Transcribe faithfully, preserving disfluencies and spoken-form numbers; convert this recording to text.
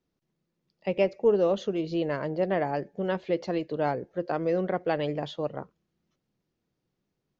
Aquest cordó s'origina, en general, d'una fletxa litoral, però també d'un replanell de sorra.